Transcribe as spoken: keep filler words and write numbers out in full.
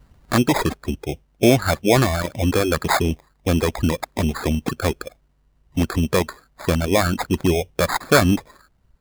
Ambitious people all have one eye on their legacy when they commit anything to paper. You can beg for an alliance with your best friend,